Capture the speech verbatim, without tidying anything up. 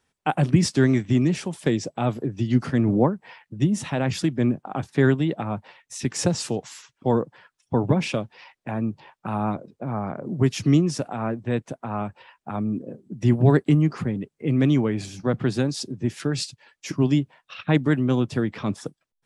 at least during the initial phase of the Ukraine war, these had actually been uh, fairly uh, successful for for Russia, and uh, uh, which means uh, that uh, um, the war in Ukraine, in many ways, represents the first truly hybrid military conflict.